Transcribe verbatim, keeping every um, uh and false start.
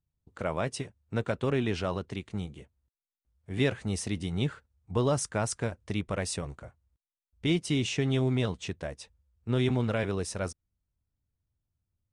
к кровати, на которой лежало три книги. Верхней среди них была сказка «Три поросенка». Петя еще не умел читать, но ему нравилось раз